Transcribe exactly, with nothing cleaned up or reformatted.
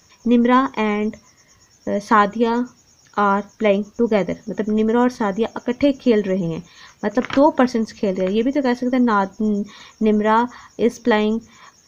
Nimra and Sadia are playing together, मतलब निम्रा और सादिया इकट्ठे खेल रहे हैं, मतलब दो पर्सन्स खेल रहे हैं। ये भी तो कह सकते हैं ना, निम्रा इज़ प्लेइंग